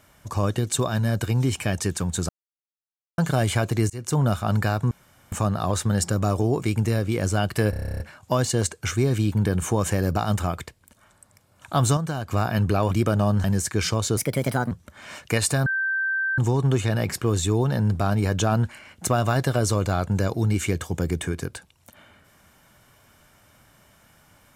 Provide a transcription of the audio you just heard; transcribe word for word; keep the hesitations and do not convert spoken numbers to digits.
heute zu einer Dringlichkeitssitzung zusammen. Frankreich hatte die Sitzung nach Angaben von Außenminister Barrot wegen der, wie er sagte, äußerst schwerwiegenden Vorfälle beantragt. Am Sonntag war ein blauer Libanon eines Geschosses getötet worden. Gestern wurden durch eine Explosion in Bani Hajan zwei weitere Soldaten der UNIFIL-Truppe getötet.